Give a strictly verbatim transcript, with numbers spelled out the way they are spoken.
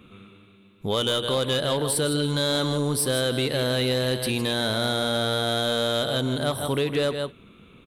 ولقد أرسلنا موسى بآياتنا أن أخرج